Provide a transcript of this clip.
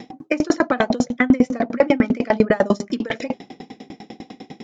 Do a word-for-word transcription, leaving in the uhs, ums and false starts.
Estos aparatos han de estar previamente calibrados y perfectamente